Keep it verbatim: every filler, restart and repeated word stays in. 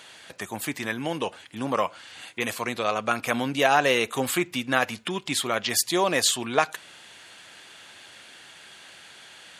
Conflitti nel mondo, il numero viene fornito dalla Banca Mondiale, conflitti nati tutti sulla gestione e sull'acqua